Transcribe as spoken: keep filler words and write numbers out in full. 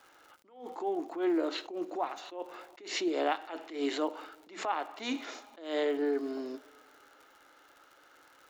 non con quel sconquasso che si era atteso. Difatti eh,